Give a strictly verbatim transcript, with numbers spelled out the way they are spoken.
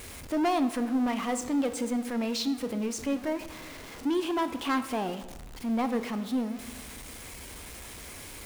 The man from whom my husband gets his information for the newspaper, meet him at the cafe, and never come here.